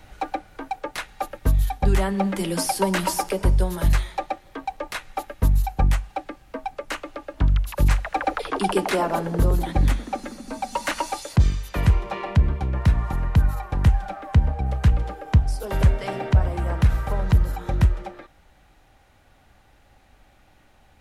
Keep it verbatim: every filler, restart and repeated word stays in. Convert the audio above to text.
Durante los sueños que te toman y que te abandonan. Suéltate para ir al fondo.